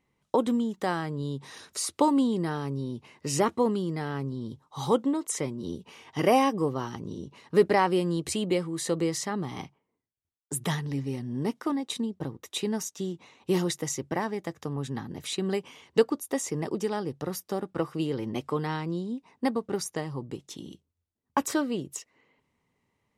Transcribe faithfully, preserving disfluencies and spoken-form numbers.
Odmítání, vzpomínání, zapomínání, hodnocení, reagování, vyprávění příběhů sobě samé. Zdánlivě nekonečný proud činností, jehož jste si právě takto možná nevšimli, dokud jste si neudělali prostor pro chvíli nekonání nebo prostého bytí. A co víc?